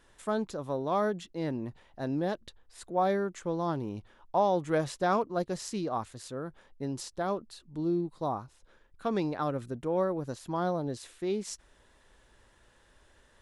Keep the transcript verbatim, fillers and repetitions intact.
front of a large inn and met Squire Trelawney, all dressed out like a sea officer in stout blue cloth, coming out of the door with a smile on his face